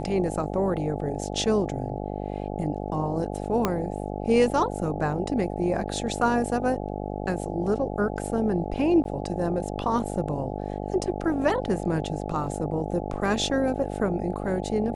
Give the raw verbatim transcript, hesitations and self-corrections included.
obtained his authority over his children in all its force, he is also bound to make the exercise of it as little irksome and painful to them as possible, and to prevent as much as possible the pressure of it from encroaching